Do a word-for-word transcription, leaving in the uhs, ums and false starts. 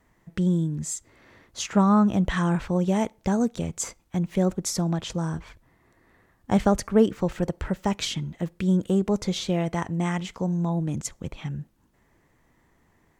beings, strong and powerful, yet delicate and filled with so much love. I felt grateful for the perfection of being able to share that magical moment with him.